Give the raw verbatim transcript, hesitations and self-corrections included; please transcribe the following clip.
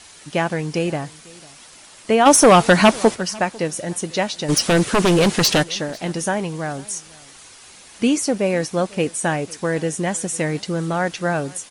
gathering data. They also offer helpful perspectives and suggestions for improving infrastructure and designing roads. These surveyors locate sites where it is necessary to enlarge roads,